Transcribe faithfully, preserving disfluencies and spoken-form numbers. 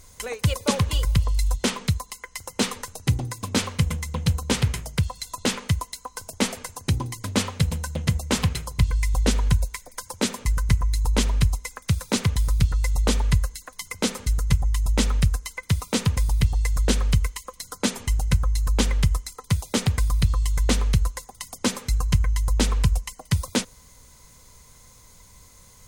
Play. Get funky.